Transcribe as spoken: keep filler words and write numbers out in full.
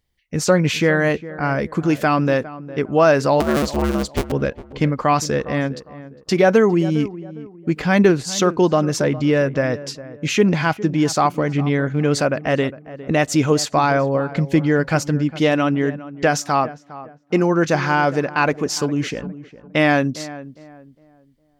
and starting to share it, I quickly found that it was all those, all those people that came across it. And together we we kind of circled on this idea that you shouldn't have to be a software engineer who knows how to edit an Etsy host file or configure a custom V P N on your desktop in order to have an adequate solution. And